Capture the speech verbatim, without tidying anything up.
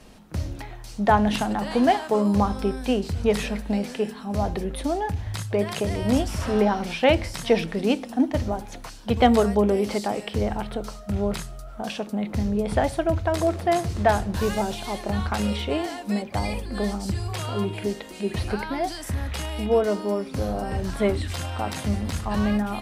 Դա նշանակում է, որ մատիտի և շրթներքի համադրությունը պետք է լինի լիարժեք, ճշգրիտ ընտրված։ Գիտեմ, որ բոլորիդ հետաքրքիր է արդյոք որ շրթներքն եմ ես այսօր օգտագործել, դա դիվաժ ապրանքանիշի Metal Glam Liquid Lipstick-ն է, որը որ ձեր կարծում ամենա